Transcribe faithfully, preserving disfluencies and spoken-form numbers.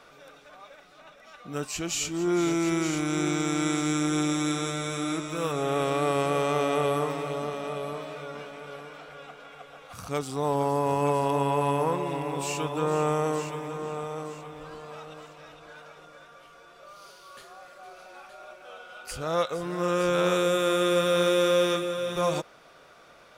نه چشیدم خزان شدم طعم